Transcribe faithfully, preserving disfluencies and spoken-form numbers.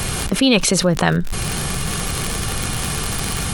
The Phoenix is with them.